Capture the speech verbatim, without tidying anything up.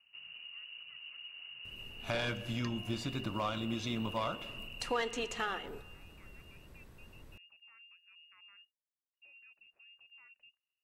Have you visited the Riley Museum of Art? Twenty times.